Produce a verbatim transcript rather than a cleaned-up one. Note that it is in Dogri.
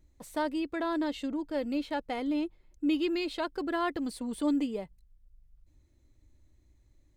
क्लासा गी पढ़ाना शुरू करने शा पैह्लें मिगी म्हेशा घबराट मसूस होंदी ऐ।